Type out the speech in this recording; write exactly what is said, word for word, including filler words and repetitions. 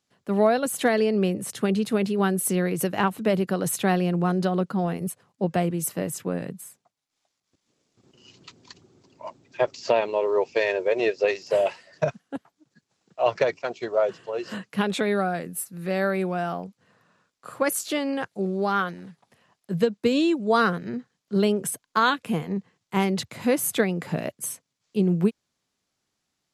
The Royal Australian Mint's twenty twenty-one series of alphabetical Australian one dollar coins, or baby's first words. I have to say I'm not a real fan of any of these. Uh, I'll go Country Roads, please. Country Roads. Very well. Question one. The B one links Aachen and Kerstringkertz in which